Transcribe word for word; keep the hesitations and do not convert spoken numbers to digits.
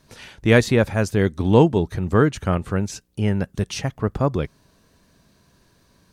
The I C F has their Global Converge Conference in the Czech Republic.